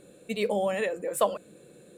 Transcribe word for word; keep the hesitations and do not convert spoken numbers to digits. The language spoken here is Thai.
วิดีโอนะเดี๋ยวเดี๋ยวส่ง